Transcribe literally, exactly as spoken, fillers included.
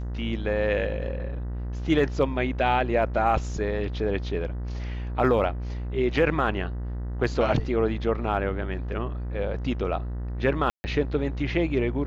stile, stile insomma Italia, tasse, eccetera, eccetera. Allora, eh, Germania, questo è l'articolo di giornale ovviamente, no? Eh, titola: Germania, centoventi ciechi